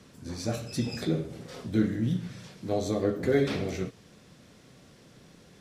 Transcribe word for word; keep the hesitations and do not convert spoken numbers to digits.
des articles de lui dans un recueil dont je